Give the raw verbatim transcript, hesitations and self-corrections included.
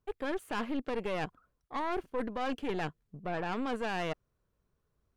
کل ساحل پر گیا اور فٹ بال کھیلا، بڑا مزہ آیا۔